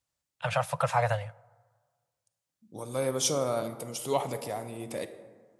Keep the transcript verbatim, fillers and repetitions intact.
انا مش عارف افكر في حاجه تانية. والله يا باشا انت مش لوحدك يعني،